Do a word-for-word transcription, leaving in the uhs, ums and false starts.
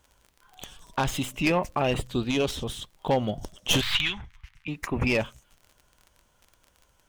Asistió a estudiosos como Jussieu y Cuvier.